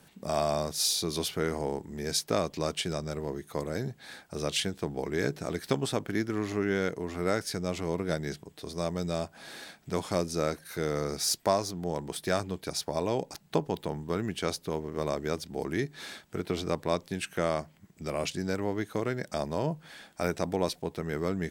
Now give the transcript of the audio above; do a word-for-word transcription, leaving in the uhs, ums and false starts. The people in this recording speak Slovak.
a zo svojho miesta a tlačí na nervový koreň a začne to bolieť, ale k tomu sa pridružuje už reakcia nášho organizmu. To znamená, dochádza k spazmu alebo stiahnutia svalov a to potom veľmi často veľa viac bolí, pretože tá platnička dráždi nervový koreň, áno, ale tá bolesť potom je veľmi